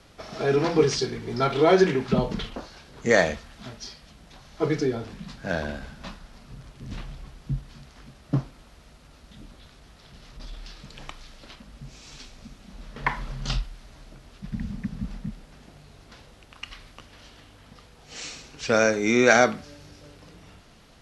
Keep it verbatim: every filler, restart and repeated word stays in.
I remember his telling me, Natarajan looked after. Yeah. अभी तो याद है. So you have